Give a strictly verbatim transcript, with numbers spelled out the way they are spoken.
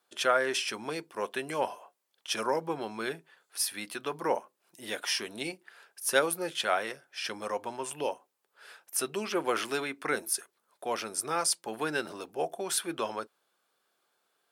означає, що ми проти нього. Чи робимо ми в світі добро? Якщо ні, це означає, що ми робимо зло. Це дуже важливий принцип. Кожен з нас повинен глибоко усвідомити,